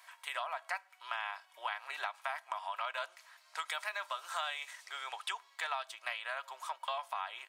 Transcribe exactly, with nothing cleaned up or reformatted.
Thì đó là cách mà quản lý lạm phát mà họ nói đến. Thường cảm thấy nó vẫn hơi ngưng một chút. Cái logic này đó cũng không có phải